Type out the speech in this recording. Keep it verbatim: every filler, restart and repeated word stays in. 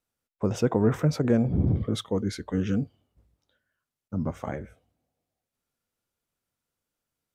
For the sake of reference again, let's call this equation number five.